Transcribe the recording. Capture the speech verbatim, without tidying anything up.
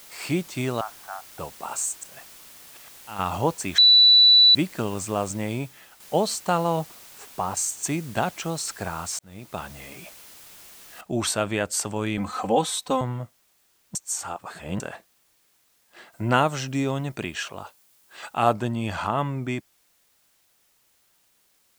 chytila sa do pasce. A hoci vyklzla z nej, ostalo v pasci dačo z krásnej panej. Už sa viac svojím chvostom scavchence. Navždy oň prišla a dni hanby